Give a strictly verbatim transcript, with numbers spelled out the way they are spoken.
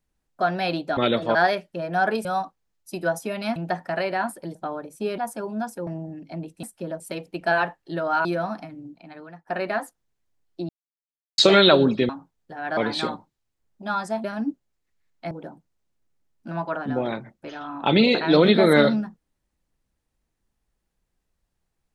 con mérito. No, La los verdad es que Norris dio situaciones en distintas carreras, les favorecieron la segunda, según en distintas, que los safety car lo ha habido en, en algunas carreras, y solo en la aquí última no, la verdad apareció. no. No, ya es León, seguro. No me acuerdo la otra, Bueno, pero a mí para lo mí es único la que segunda.